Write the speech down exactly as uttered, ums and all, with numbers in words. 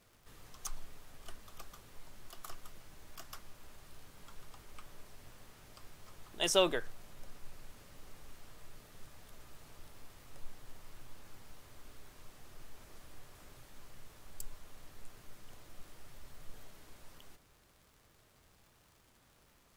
Nice ogre.